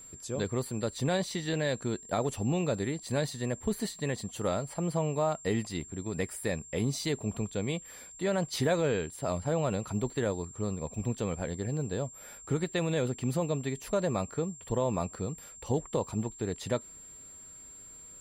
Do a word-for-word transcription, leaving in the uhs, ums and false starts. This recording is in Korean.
그렇죠? 네, 그렇습니다. 지난 시즌에 그 야구 전문가들이 지난 시즌에 포스트 시즌에 진출한 삼성과 엘지 그리고 넥센, 엔씨의 공통점이 뛰어난 지략을 사, 사용하는 감독들이라고 그런 공통점을 발견을 했는데요. 그렇기 때문에 여기서 김성훈 감독이 추가된 만큼 돌아온 만큼 더욱더 감독들의 지략